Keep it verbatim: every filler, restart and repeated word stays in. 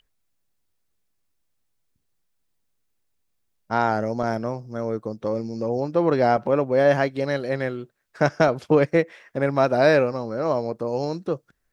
Ah, no, mano, me voy con todo el mundo junto porque ah, pues los voy a dejar aquí en el, en el, pues, en el matadero, no, bueno, vamos todos juntos.